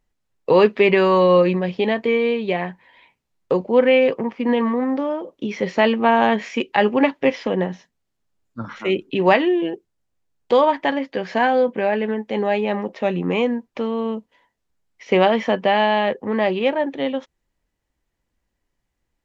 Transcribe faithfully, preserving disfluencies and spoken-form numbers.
Hoy, pero imagínate ya, ocurre un fin del mundo y se salva si- algunas personas. Ajá. Sí, igual todo va a estar destrozado, probablemente no haya mucho alimento, se va a desatar una guerra entre los...